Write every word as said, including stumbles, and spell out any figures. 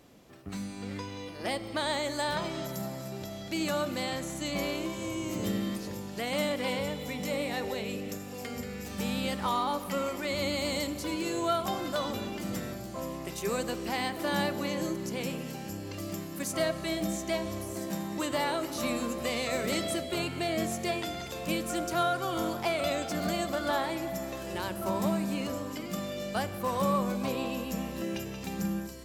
Let my life be your message. Let every day I wake be an offering to you, oh Lord, that you're the path I will take. For stepping steps without you there, it's a big mistake. It's in total error to live a life not for you, but for me.